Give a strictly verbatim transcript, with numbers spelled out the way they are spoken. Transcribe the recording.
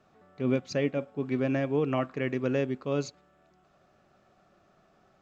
जो वेबसाइट आपको गिवन है वो नॉट क्रेडिबल है, बिकॉज